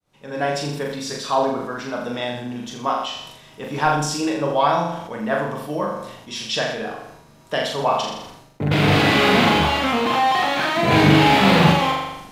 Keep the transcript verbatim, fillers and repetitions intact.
in the nineteen fifty-six Hollywood version of The Man Who Knew Too Much. If you haven't seen it in a while, or never before, you should check it out. Thanks for watching.